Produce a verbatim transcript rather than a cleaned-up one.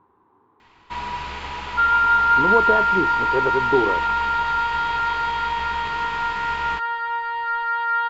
Ну вот и отлично, когда ты дура.